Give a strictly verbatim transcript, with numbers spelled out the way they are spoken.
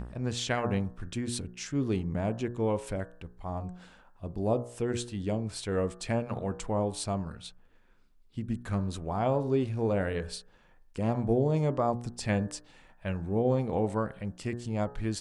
and the shouting produce a truly magical effect upon a bloodthirsty youngster of ten or twelve summers. He becomes wildly hilarious, gamboling about the tent and rolling over and kicking up his